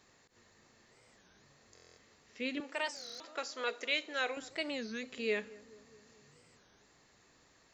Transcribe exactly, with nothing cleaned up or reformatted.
фильм красотка смотреть на русском языке